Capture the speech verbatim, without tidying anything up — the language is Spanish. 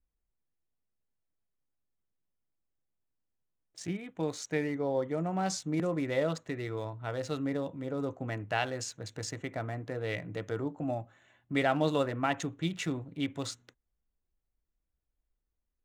Sí, pues te digo, yo nomás miro videos, te digo, a veces miro, miro documentales específicamente de, de Perú, como miramos lo de Machu Picchu, y pues